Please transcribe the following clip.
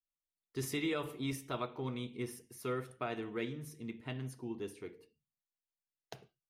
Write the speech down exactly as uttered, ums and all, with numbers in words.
The City of East Tawakoni is served by the Rains Independent School District.